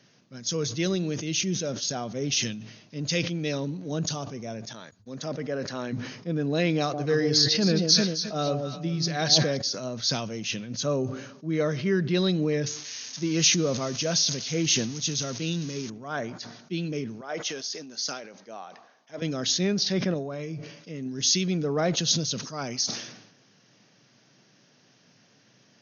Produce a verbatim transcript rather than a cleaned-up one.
Right? So it's dealing with issues of salvation and taking them one topic at a time, one topic at a time, and then laying out the various tenets of these aspects of salvation. And so we are here dealing with the issue of our justification, which is our being made right, being made righteous in the sight of God, having our sins taken away and receiving the righteousness of Christ.